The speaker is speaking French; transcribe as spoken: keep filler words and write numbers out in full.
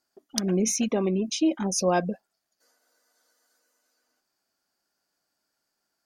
Messi Dominici, un Souabe.